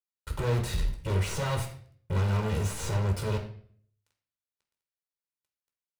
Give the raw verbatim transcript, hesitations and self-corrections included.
Upgrade yourself. Mein Name ist Salvatore.